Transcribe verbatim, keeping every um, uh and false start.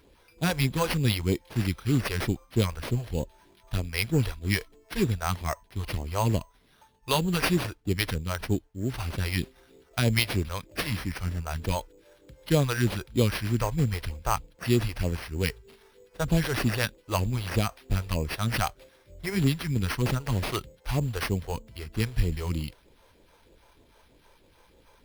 艾米高兴地以为自己可以结束这样的生活，但没过两个月，这个男孩就早夭了。老穆的妻子也被诊断出无法再孕，艾米只能继续穿上男装。这样的日子要持续到妹妹长大，接替她的职位。在拍摄期间，老穆一家搬到了乡下，因为邻居们的说三道四，他们的生活也颠沛流离。